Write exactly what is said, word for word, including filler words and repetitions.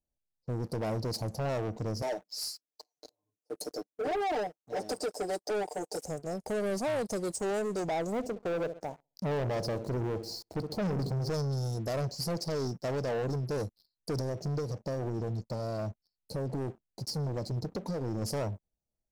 그리고 또 말도 잘 통하고 그래서 그렇게 됐고. 네. 어떻게 그게 또 그렇게 되네? 그러면 서로 되게 조언도 많이 해주고 그러겠다. 어, 맞아. 그리고 보통 우리 동생이 나랑 두 살 차이 나보다 어린데 또 내가 군대 갔다 오고 이러니까 결국 그 친구가 좀 똑똑하고 이래서